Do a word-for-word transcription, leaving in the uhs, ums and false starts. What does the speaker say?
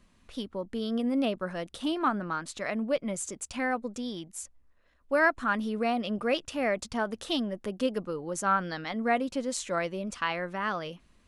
People being in the neighborhood came on the monster and witnessed its terrible deeds, whereupon he ran in great terror to tell the king that the Gigaboo was on them and ready to destroy the entire valley.